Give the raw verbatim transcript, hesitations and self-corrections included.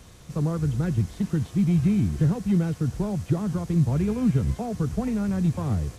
The Marvin's Magic Secrets D V D to help you master twelve jaw-dropping body illusions, all for twenty-nine ninety-five.